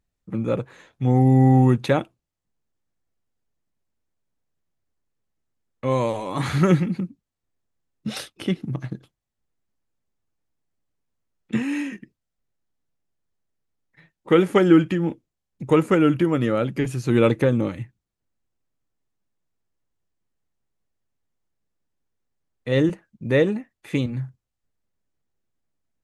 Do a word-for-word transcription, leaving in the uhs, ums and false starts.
Pensar mucha. Oh, qué mal. ¿Cuál fue el último? ¿Cuál fue el último animal que se subió al arca del Noé? El delfín.